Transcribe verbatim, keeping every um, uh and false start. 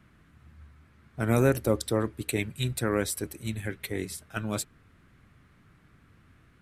Another doctor became interested in her case and was